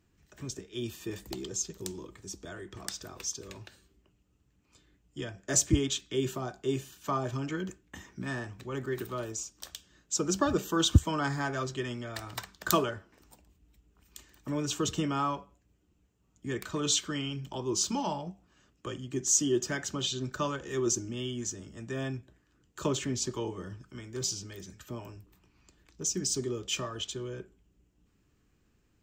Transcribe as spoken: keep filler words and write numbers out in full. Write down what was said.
I think it's the A fifty. Let's take a look. This battery pops out still. Yeah, S P H A five hundred. Man, what a great device. So this is probably the first phone I had that was getting uh, color. I remember when this first came out, you had a color screen, although small, but you could see your text messages in color. It was amazing. And then color screens took over. I mean, this is an amazing phone. Let's see if we still get a little charge to it.